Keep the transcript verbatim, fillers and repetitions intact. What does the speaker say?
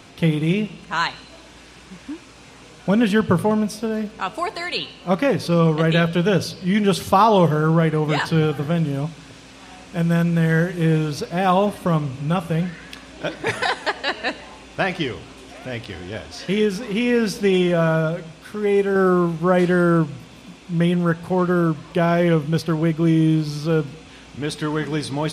Katie. Hi. Mm-hmm. When is your performance today? Uh, four thirty. Okay, so right after this. You can just follow her right over yeah. to the venue. And then there is Al from Nothing. Uh, thank you. Thank you, yes. He is he is the uh, creator, writer, main recorder guy of Mister Wiggly's... Uh, Mister Wiggly's Moist